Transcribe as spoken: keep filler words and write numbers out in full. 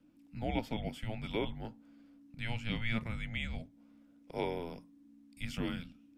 no la salvación del alma, Dios ya había redimido a Israel.